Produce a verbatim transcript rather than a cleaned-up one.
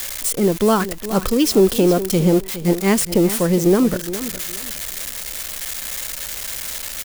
In a block, a policeman came up to him and asked him for his number.